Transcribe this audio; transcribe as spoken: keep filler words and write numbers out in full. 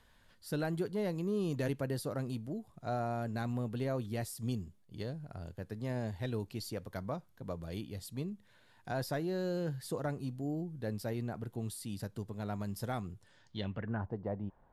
Selanjutnya yang ini daripada seorang ibu, uh, nama beliau Yasmin. Ya, uh, katanya, hello K C, apa khabar? Khabar baik Yasmin. Uh, saya seorang ibu dan saya nak berkongsi satu pengalaman seram yang pernah terjadi